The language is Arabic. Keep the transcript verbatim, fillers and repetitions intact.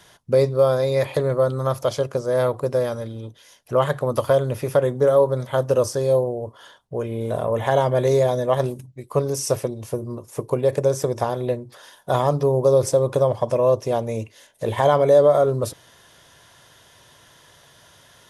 بقيت بقى ايه حلمي بقى ان انا افتح شركة زيها وكده يعني ال... الواحد كان متخيل ان في فرق كبير قوي بين الحياة الدراسية و... وال... والحياة العملية. يعني الواحد بيكون لسه في ال... في, ال... في الكلية كده لسه بيتعلم، آه، عنده جدول ثابت كده محاضرات. يعني الحياة العملية بقى المسؤولية